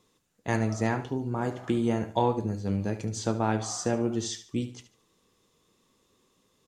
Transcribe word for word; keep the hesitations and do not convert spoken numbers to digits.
An example might be an organism that can survive several discrete